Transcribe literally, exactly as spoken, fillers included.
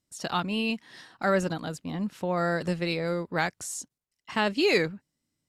to Ami, our resident lesbian, for the video Rex. Have you